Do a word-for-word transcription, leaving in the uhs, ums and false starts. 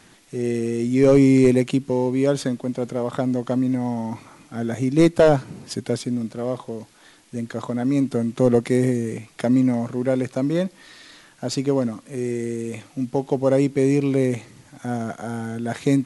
eh, y hoy el equipo vial se encuentra trabajando camino a las isletas, se está haciendo un trabajo de encajonamiento en todo lo que es caminos rurales también. Así que bueno, eh, un poco por ahí pedirle a, a la gente